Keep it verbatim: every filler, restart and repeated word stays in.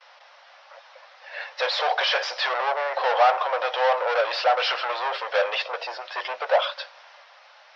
Selbst hochgeschätzte Theologen, Korankommentatoren oder islamische Philosophen werden nicht mit diesem Titel bedacht.